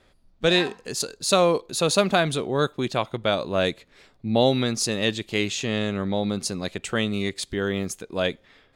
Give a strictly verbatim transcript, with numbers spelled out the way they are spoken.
But yeah. it so so sometimes at work we talk about like moments in education or moments in like a training experience that like